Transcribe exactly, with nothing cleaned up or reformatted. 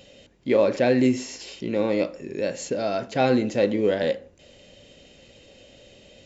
your childish you know your there's a child inside you right